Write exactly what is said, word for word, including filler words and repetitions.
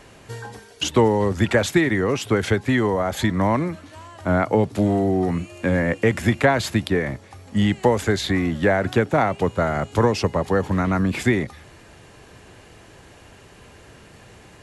στο δικαστήριο, στο εφετείο Αθηνών, όπου εκδικάστηκε η υπόθεση για αρκετά από τα πρόσωπα που έχουν αναμειχθεί